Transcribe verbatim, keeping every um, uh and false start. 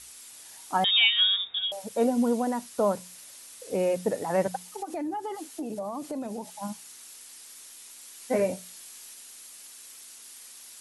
Él es muy buen actor, eh, pero la verdad como que no es del estilo que me gusta. Sí.